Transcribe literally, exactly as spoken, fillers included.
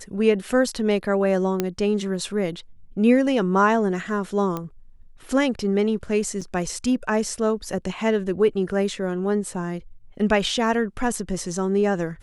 We had first to make our way along a dangerous ridge, nearly a mile and a half long, flanked in many places by steep ice slopes at the head of the Whitney Glacier on one side and by shattered precipices on the other.